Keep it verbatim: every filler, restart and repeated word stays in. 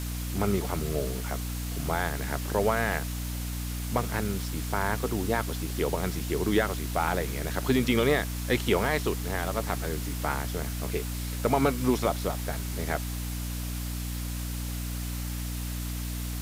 มันมีความงงครับผมว่านะครับเพราะว่าบางอันสีฟ้าก็ดูยากกว่าสีเขียวบางอันสีเขียวก็ดูยากกว่าสีฟ้าอะไรอย่างเงี้ยนะครับคือจริงๆแล้วเนี่ยไอ้เขียวง่ายสุดนะฮะแล้วก็ถัดมาเป็นสีฟ้าใช่ไหมโอเคแต่มันดูสลับสลับกันนะครับ